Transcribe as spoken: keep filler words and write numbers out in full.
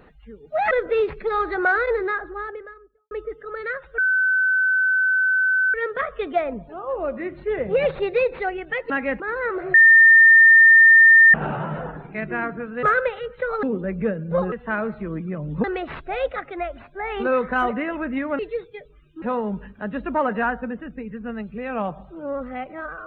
Well, if these clothes are mine, and that's why my mum told me to come in after and back again. Oh, did she? Yes, she did, so you better... I get... Mum... Get out of this... Mommy, it's all... Hooligan. Look. This house, you young... A mistake, I can explain. Look, I'll deal with you when... You just... Home. Now, just apologize to Missus Peterson and clear off. Oh, heck, no.